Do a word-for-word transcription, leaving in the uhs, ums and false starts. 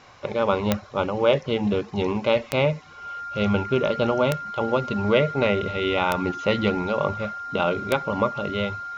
các bạn nha, và nó quét thêm được những cái khác thì mình cứ để cho nó quét. Trong quá trình quét này thì à, mình sẽ dừng các bạn ha, đợi rất là mất thời gian.